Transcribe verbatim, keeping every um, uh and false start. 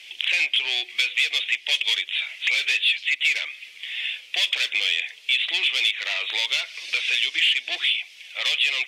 U Centru bezbjednosti Podgorica sljedeće, citiram: potrebno je iz službenih razloga da se Ljubiši Buhi, rođenom